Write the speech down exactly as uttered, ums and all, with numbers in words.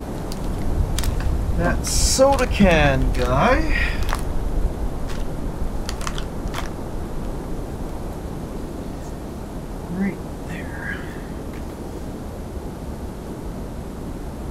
That soda can guy. Right there.